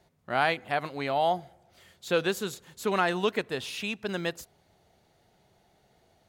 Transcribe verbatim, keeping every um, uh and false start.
right? Haven't we all? So this is so when I look at this, sheep in the midst